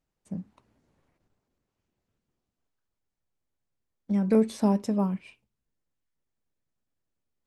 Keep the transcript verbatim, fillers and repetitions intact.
Ya dört saati var.